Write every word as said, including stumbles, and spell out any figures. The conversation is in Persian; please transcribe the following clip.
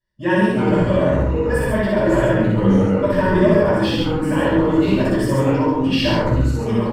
یعنی مثل کاری که برای سلامتی می‌کنید با تمرینات ورزشی سعی کنید این اتوسترون رو بیشتر کنید.